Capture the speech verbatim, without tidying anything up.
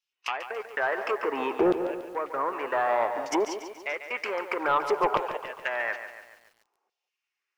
Hi-fi style के करीब एक गाँव मिला है जिस एच टी एम के नाम से पुकारा जाता है।